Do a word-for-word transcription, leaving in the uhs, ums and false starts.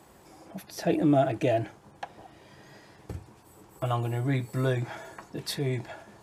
I have to take them out again, and I'm going to re-blue the tube